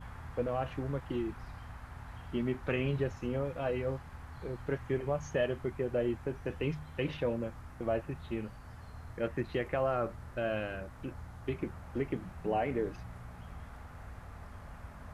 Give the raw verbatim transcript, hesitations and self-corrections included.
Quando eu acho uma que, que me prende assim, eu- aí eu, eu prefiro uma série, porque daí você tem, tem chão, né? Você vai assistindo. Eu assisti aquela é, Peaky Peaky Blinders.